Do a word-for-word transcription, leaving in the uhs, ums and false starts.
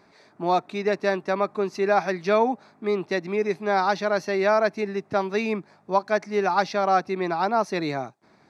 مؤكدة تمكن سلاح الجو من تدمير اثنتي عشرة سيارة للتنظيم وقتل العشرات من عناصرها.